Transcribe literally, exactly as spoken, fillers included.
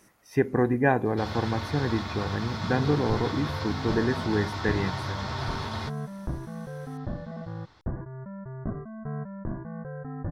Si è prodigato alla formazione dei giovani dando loro il frutto delle sue esperienze.